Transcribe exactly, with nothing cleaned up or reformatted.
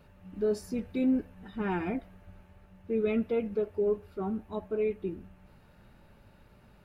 The sit-in had prevented the court from operating.